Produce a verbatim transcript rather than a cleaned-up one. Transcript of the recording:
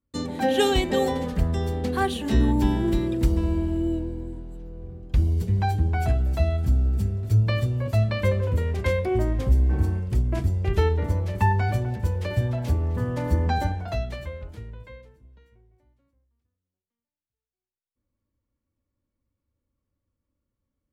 Genou à genoux.